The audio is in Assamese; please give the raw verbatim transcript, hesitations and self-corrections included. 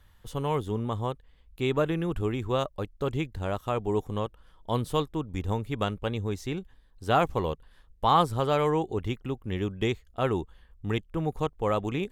চনৰ জুন মাহত কেইবাদিনো ধৰি হোৱা অত্যধিক ধাৰাসাৰ বৰষুণত অঞ্চলটোত বিধ্বংসী বানপানী হৈছিল, যাৰ ফলত পাঁচ হাজাৰৰো অধিক লোক নিৰুদ্দেশ আৰু মৃত্যুমুখত পৰা বুলি